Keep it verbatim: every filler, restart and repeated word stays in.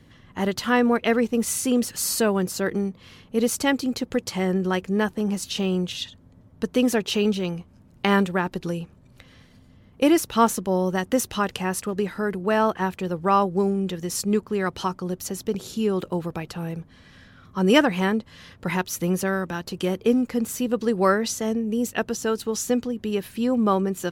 At a time where everything seems so uncertain, it is tempting to pretend like nothing has changed. But things are changing, and rapidly. It is possible that this podcast will be heard well after the raw wound of this nuclear apocalypse has been healed over by time. On the other hand, perhaps things are about to get inconceivably worse, and these episodes will simply be a few moments of